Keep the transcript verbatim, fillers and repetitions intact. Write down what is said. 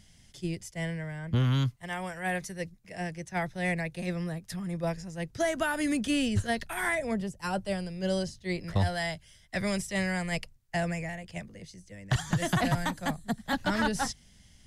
cute standing around. Mm-hmm. And I went right up to the uh, guitar player and I gave him like twenty bucks. I was like, play Bobby McGee. He's like, all right. And we're just out there in the middle of the street in cool. L A. Everyone's standing around like, oh my God, I can't believe she's doing that. But it's so cool. I'm just